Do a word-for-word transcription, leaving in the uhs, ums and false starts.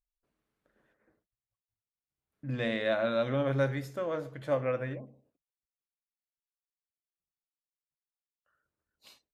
¿Le, ¿alguna vez la has visto o has escuchado hablar de ella?